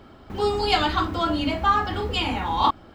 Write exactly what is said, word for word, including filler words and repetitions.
มึงมึงอย่ามาทำตัวนี้ได้ป้าเป็นลูกแง่หรอ